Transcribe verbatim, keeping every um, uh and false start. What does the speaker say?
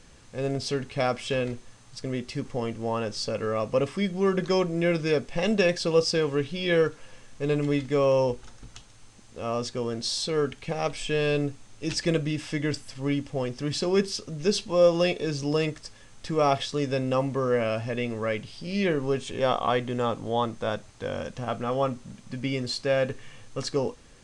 and then insert caption. It's going to be two point one, et cetera. But if we were to go near the appendix, so let's say over here, and then we go, uh, let's go insert caption. It's going to be figure three point three. So it's this uh, link is linked to actually the number uh, heading right here, which yeah, I do not want that uh, to happen. I want to be instead. Let's go